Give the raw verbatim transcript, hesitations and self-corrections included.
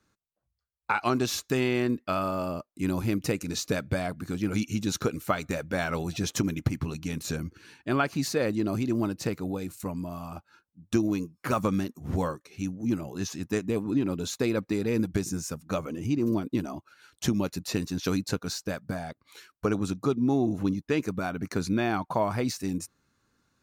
I understand, uh, you know, him taking a step back because, you know, he, he just couldn't fight that battle. It was just too many people against him. And like he said, you know, he didn't want to take away from uh, doing government work. He, you know, it's, it, they, they, you know, the state up there, they're in the business of governing. He didn't want, you know, too much attention. So he took a step back. But it was a good move when you think about it, because now Carl Hastings